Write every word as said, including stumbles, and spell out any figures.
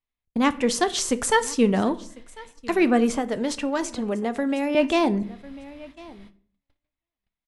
And after such success, you know, everybody said that Mister Weston would never marry again.